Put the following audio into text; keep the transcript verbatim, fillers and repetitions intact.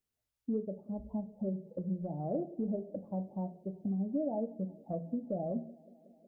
He is a podcast host as well. He hosts a podcast, Systemize Your Life with Kelsey Joe.